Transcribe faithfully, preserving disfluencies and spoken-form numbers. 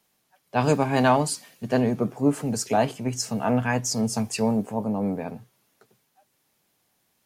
Darüber hinaus wird eine Überprüfung des Gleichgewichts von Anreizen und Sanktionen vorgenommen werden.